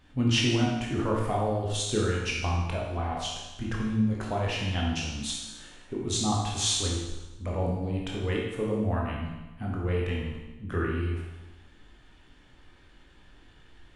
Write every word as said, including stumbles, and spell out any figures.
When she went to her foul steerage bunk at last, between the clashing engines, it was not to sleep, but only to wait for the morning, and waiting, grieve.